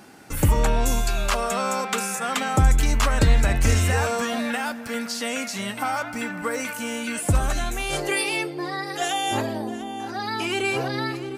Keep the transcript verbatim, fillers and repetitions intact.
Oh, but somehow I keep running back to you. I've been, I've been changing, heart be breaking. You saw me dream.